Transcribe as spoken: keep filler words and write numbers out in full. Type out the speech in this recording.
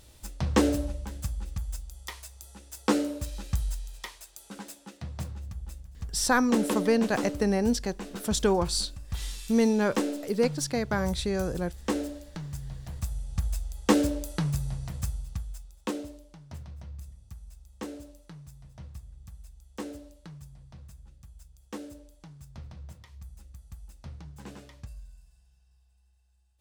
Sammen forventer, at den anden skal forstå os. Men når et ægteskab er arrangeret, eller